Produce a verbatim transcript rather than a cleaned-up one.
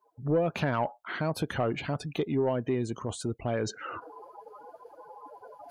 work out how to coach, how to get your ideas across to the players.